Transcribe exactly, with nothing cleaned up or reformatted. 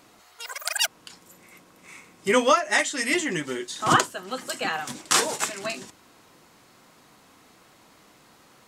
You know what? Actually, it is your new boots. Awesome. Let's look at them. Cool. I've been waiting.